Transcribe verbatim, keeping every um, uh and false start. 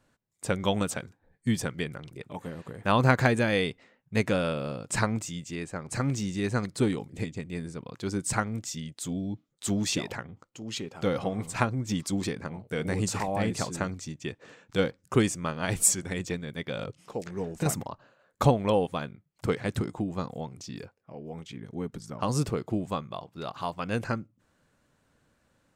成功的成，玉成便当店。OK OK。然后他开在那个昌吉街上，昌吉街上最有名的一间店是什么？就是昌吉猪猪血汤，猪血汤，对，红昌吉猪血汤的那一那一条昌吉街，对 ，Chris 蛮爱吃那一间的那个控肉饭，那什么、啊、控肉饭，腿还腿裤饭，我忘记了，好，我忘记了，我也不知道，好像是腿裤饭吧，我不知道。好，反正他